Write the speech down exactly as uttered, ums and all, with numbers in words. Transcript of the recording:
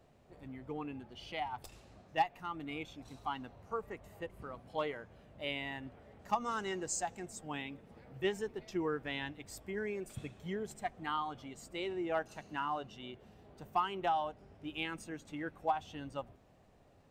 and you're going into the shaft, that combination can find the perfect fit for a player. And come on into Second Swing, visit the tour van, experience the Gears technology, state-of-the-art technology, to find out the answers to your questions of